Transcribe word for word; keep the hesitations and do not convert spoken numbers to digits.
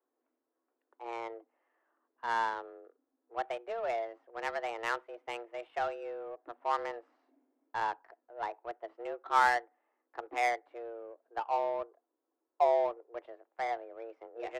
And um, what they do is, whenever they announce these things, they show you performance, uh, like with this new card compared to the old, old, which is fairly recent. You yeah. just